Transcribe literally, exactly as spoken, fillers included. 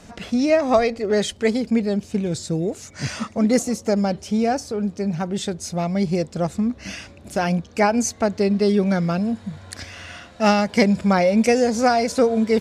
Hier heute spreche ich mit einem Philosoph und das ist der Matthias und den habe ich schon zweimal hier getroffen. Das ist ein ganz patenter junger Mann, äh, kennt mein Enkel sei so ungefähr.